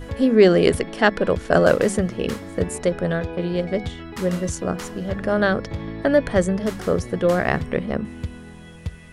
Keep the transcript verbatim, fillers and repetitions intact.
"He really is a capital fellow, isn't he?" said Stepan Arkadyevitch, when Veslovsky had gone out, and the peasant had closed the door after him.